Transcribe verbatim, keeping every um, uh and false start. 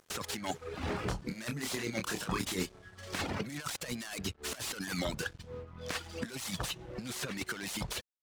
Sortiment. Même les éléments préfabriqués. Müller-Steinhag façonne le monde. Logique, nous sommes écologiques.